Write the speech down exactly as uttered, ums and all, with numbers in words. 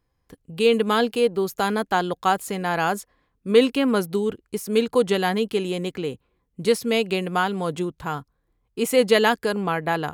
گینڈمال کے دوستانہ تعلقات سے ناراض مل کے مزدور اس مل کو جلانے کے لیے نکلے جس میں گینڈمال موجود تھا، اسے جلا کر مار ڈالا۔